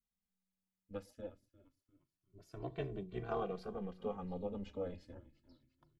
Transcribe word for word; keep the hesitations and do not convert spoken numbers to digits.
بس بس ممكن بتجيب هوا لو سابها مفتوحة، الموضوع ده مش كويس يعني.